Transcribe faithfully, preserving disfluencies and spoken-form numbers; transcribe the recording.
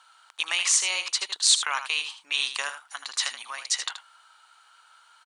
Emaciated, scraggy, meagre and attenuated.